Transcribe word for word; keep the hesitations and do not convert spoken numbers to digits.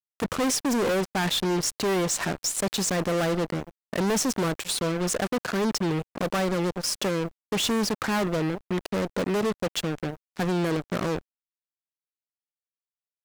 The place was an old-fashioned, mysterious house, such as I delighted in, and Missus Montresor was ever kind to me, albeit a little stern, for she was a proud woman and cared but little for children, having none of her own.